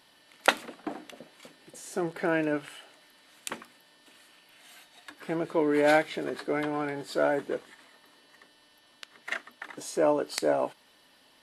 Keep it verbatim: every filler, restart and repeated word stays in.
it's some kind of chemical reaction that's going on inside the, the cell itself.